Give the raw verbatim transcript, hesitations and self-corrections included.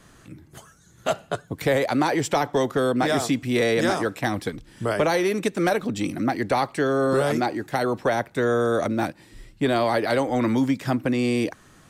Okay, I'm not your stockbroker, I'm not yeah. your C P A, I'm yeah. not your accountant. Right. But I didn't get the medical gene. I'm not your doctor, right. I'm not your chiropractor, I'm not, you know, I, I don't own a movie company.